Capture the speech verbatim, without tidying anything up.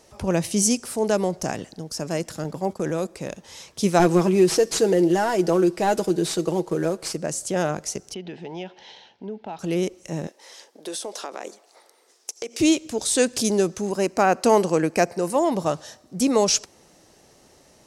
pour la physique fondamentale. Donc ça va être un grand colloque qui va avoir lieu cette semaine-là, et dans le cadre de ce grand colloque, Sébastien a accepté de venir nous parler de son travail. Et puis, pour ceux qui ne pourraient pas attendre le quatre novembre, dimanche